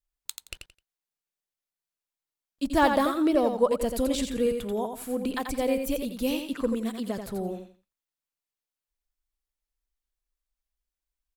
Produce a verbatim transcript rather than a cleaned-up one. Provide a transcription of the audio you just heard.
Itanda mirongo itatu ni cuturitwo, fundi atigarĩtie ingĩ ikũmi na ithatũ.